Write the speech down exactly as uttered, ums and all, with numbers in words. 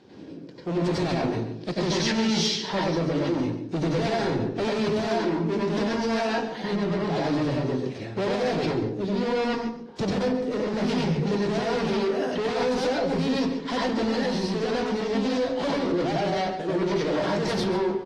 ومتكامل. التشويش هذا ضمني إذا كان أي كان من الثمانية حين برد على هذا الكلام، ولكن اليوم تثبت أن فيه من النتائج توسع وفيه حتى من أجهزة الكلام الجديدة حر، وهذا المشكلة حدثه